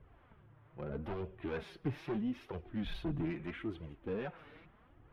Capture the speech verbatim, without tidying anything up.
Voilà, donc spécialiste en plus des, des choses militaires,